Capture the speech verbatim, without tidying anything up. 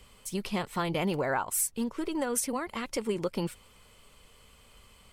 you can't find anywhere else, including those who aren't actively looking for